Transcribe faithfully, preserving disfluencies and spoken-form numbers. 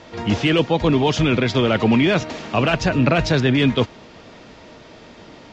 Y cielo poco nuboso en el resto de la comunidad. Habrá rachas de viento